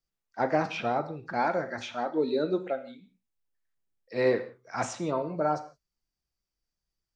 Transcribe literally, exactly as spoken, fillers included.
agachado, um cara agachado olhando para mim, é, assim, a um braço.